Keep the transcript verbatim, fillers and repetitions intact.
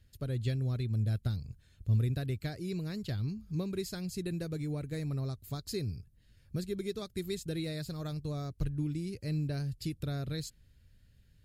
pada Januari mendatang. Pemerintah D K I mengancam memberi sanksi denda bagi warga yang menolak vaksin. Meski begitu, aktivis dari Yayasan Orang Tua Peduli Endah Citra Res